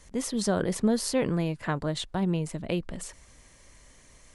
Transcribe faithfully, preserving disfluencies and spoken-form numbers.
This result is most certainly accomplished by means of Apis.